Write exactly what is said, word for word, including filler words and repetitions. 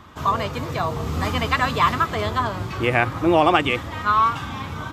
Con này chín triệu. Tại cái này cá đỏ dạ nó mắc tiền hơn cá hường. Vậy hả? Nó ngon lắm hả chị? Ngon.